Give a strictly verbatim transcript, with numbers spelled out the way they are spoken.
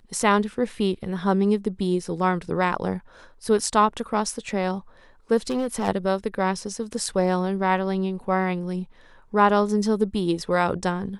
The sound of her feet and the humming of the bees alarmed the rattler, so it stopped across the trail, lifting its head above the grasses of the swale and rattling inquiringly, rattled until the bees were outdone.